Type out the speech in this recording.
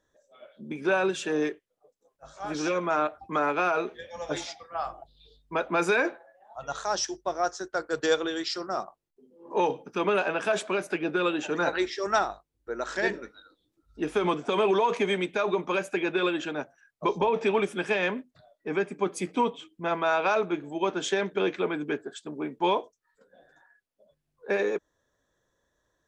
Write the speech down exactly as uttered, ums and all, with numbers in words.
בגלל שדברי המהר"ל, מה זה? הנחש הוא פרץ את הגדר לראשונה. או, אתה אומר, הנחש פרץ את הגדר לראשונה. לראשונה, ולכן... יפה מאוד, אתה אומר, הוא לא רק הביא מיטה, הוא גם פרץ את הגדר לראשונה. בואו תראו לפניכם, הבאתי פה ציטוט מהמהר"ל בגבורות השם, פרק למד ב', שאתם רואים פה.